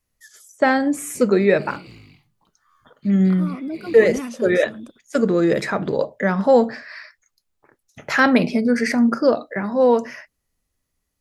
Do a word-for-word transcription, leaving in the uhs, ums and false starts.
三四个月吧。嗯，哦，那跟国对，内还是四个月，很像的。四个多月差不多。然后他每天就是上课，然后